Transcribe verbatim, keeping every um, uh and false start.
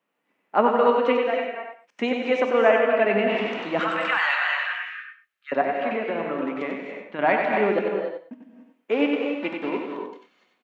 अब हम लोगों को चाहिए सेम केस हम लोग राइट में करेंगे। तो यहाँ पे क्या आएगा, राइट के लिए अगर हम लोग लिखें तो राइट के लिए हो जाएगा एट इंटू